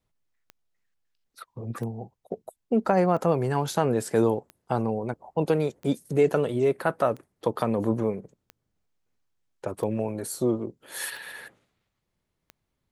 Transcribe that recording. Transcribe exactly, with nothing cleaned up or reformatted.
そうでも、こ今回は多分見直したんですけど、あの、なんか本当にいデータの入れ方とかの部分だと思うんです。